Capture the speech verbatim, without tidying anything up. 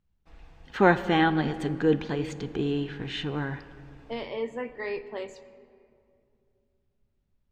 For a family, it's a good place to be, for sure. It is a great place